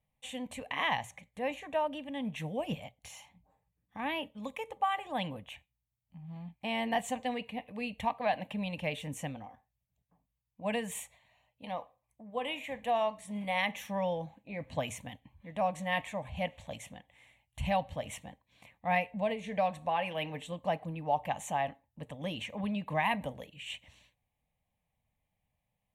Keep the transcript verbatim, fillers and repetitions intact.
To ask, does your dog even enjoy it? Right? Look at the body language. Mm-hmm. And that's something we we talk about in the communication seminar. What is, you know, what is your dog's natural ear placement? Your dog's natural head placement, tail placement, right? What does your dog's body language look like when you walk outside with the leash or when you grab the leash?